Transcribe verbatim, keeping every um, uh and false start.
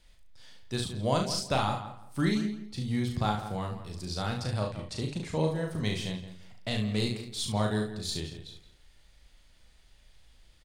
This one-stop, free-to-use platform is designed to help you take control of your information and make smarter decisions.